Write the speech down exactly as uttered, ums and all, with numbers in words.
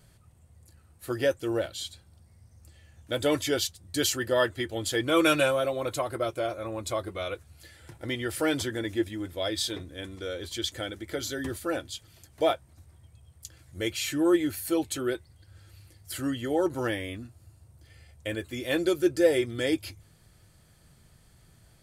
Forget the rest. Now, don't just disregard people and say, no, no, no, I don't want to talk about that. I don't want to talk about it. I mean, your friends are going to give you advice, and, and uh, it's just kind of because they're your friends. But make sure you filter it through your brain, and at the end of the day, make